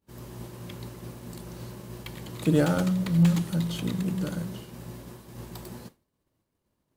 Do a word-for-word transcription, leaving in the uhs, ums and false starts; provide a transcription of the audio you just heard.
Criar uma atividade.